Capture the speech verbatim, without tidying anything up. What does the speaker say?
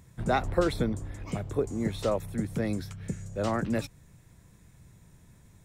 that person by putting yourself through things that aren't necessarily